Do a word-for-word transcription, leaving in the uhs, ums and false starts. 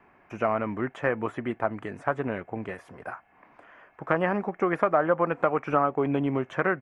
주장하는 물체의 모습이 담긴 사진을 공개했습니다. 북한이 한국 쪽에서 날려보냈다고 주장하고 있는 이 물체를